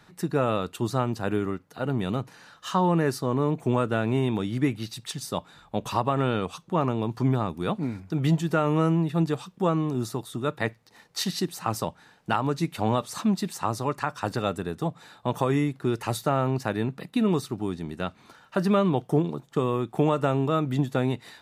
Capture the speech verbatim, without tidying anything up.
가 조사한 자료를 따르면은 하원에서는 공화당이 뭐 이백이십칠 석 어, 과반을 확보하는 건 분명하고요. 음. 또 민주당은 현재 확보한 의석수가 백칠십사 석, 나머지 경합 삼십사 석을 다 가져가더라도 어, 거의 그 다수당 자리는 뺏기는 것으로 보여집니다. 하지만 뭐 공, 저, 공화당과 민주당이